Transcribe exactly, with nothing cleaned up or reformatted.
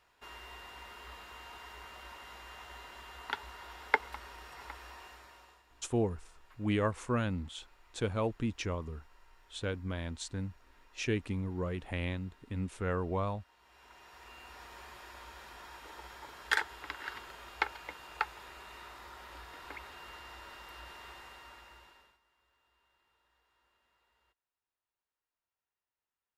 Fourth, we are friends to help each other, said Manston, shaking a right hand in farewell.